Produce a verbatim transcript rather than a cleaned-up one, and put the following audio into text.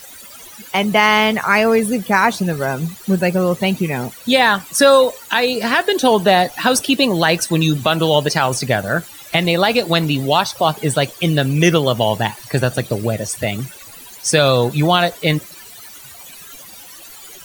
And then I always leave cash in the room with like a little thank you note. Yeah. So I have been told that housekeeping likes when you bundle all the towels together. And they like it when the washcloth is like in the middle of all that, because that's like the wettest thing. So you want it in...